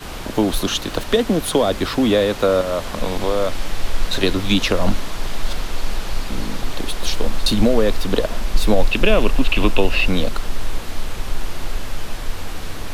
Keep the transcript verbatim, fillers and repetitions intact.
вы услышите это в пятницу, а пишу я это в среду вечером. То есть что? седьмого октября. седьмого октября в Иркутске выпал снег.